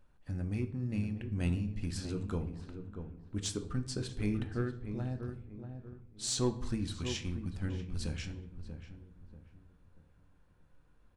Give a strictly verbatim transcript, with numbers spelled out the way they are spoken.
And the maiden named many pieces of gold, which the princess paid her gladly, so pleased was she with her new possession.